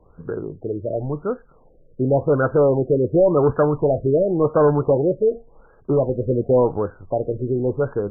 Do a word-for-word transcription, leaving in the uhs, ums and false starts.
entrevistamos muchos, y me hace, me hace mucha ilusión, me gusta mucho la ciudad, no he estado muchas veces, y me apetece mucho pues estar con Quique Iglesias, que